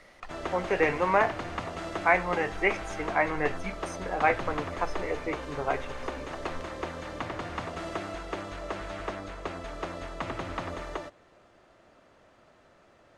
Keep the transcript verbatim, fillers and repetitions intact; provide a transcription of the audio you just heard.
Unter der Nummer hundertsechzehn hundertsiebzehn erreicht man den kassenärztlichen Bereitschaftsdienst.